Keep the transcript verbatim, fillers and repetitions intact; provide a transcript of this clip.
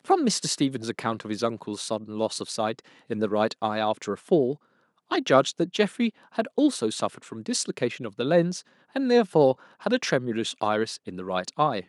From Mister Stephen's account of his uncle's sudden loss of sight in the right eye after a fall, I judged that Geoffrey had also suffered from dislocation of the lens and therefore had a tremulous iris in the right eye.